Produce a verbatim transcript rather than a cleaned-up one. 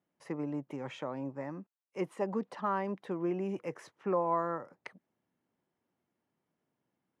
possibility of showing them. It's a good time to really explore